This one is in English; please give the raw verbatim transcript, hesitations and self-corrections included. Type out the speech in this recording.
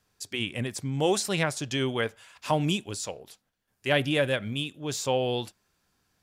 be. And it's mostly has to do with how meat was sold. The idea that meat was sold